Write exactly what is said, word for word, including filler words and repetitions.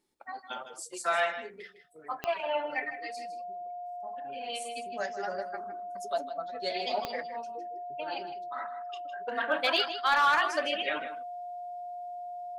Nah, selesai. Oke. Oke. Jadi orang-orang berdiri.